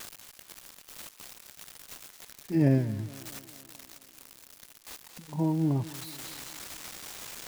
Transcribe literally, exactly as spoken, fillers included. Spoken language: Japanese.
ええ。音楽